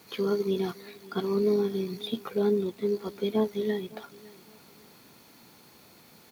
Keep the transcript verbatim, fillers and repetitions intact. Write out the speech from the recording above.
Antxoak dira, karbonoaren zikloan duten papera dela eta.